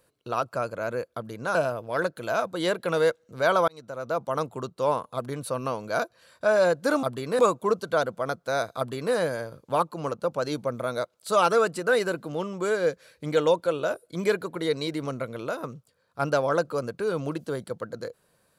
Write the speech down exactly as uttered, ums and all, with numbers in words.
Lock ஆகுறாரு அப்படின்னா வழக்கில் அப்போ ஏற்கனவே வேலை வாங்கி தரதா பணம் கொடுத்தோம் அப்படின்னு சொன்னவங்க திரும்ப அப்படின்னு கொடுத்துட்டாரு பணத்தை அப்படின்னு வாக்குமூலத்தை பதிவு பண்ணுறாங்க. ஸோ அதை வச்சு தான் இதற்கு முன்பு இங்கே லோக்கலில் இங்கே இருக்கக்கூடிய நீதிமன்றங்களில் அந்த வழக்கு வந்துட்டு முடித்து வைக்கப்பட்டது.